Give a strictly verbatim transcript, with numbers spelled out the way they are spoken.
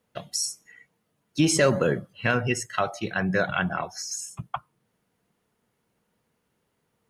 Giselbert held his county under Arnulf.